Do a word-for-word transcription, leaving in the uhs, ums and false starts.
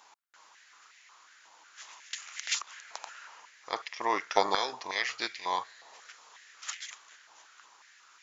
Открой канал дважды два.